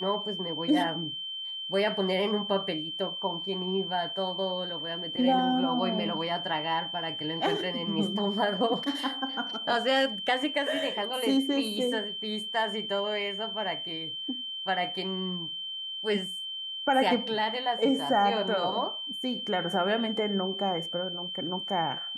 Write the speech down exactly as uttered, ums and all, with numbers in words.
No, pues me voy a, voy a poner en un papelito con quién iba todo, lo voy a meter en un globo y me lo Claro. voy a tragar para que lo encuentren en mi estómago. O sea, casi casi dejándoles Sí, sí, pistas, sí. pistas y todo eso para que, para que mm, pues Para se que, aclare la situación, exacto. ¿no? Sí, claro, o sea, obviamente nunca, espero nunca, nunca